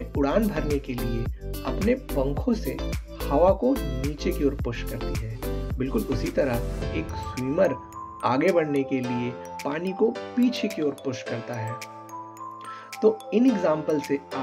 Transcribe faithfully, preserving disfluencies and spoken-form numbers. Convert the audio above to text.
उड़ान भरने के लिए अपने पंखों से हवा को नीचे की ओर पुश करती है। बिल्कुल उसी तरह एक स्विमर आगे बढ़ने के लिए पानी को पीछे की ओर पुश करता है। तो इन एग्जाम्पल से